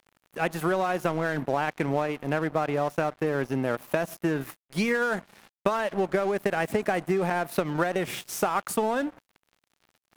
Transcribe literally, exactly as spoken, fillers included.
I just realized I'm wearing black and white, and everybody else out there is in their festive gear, but we'll go with it. I think I do have some reddish socks on.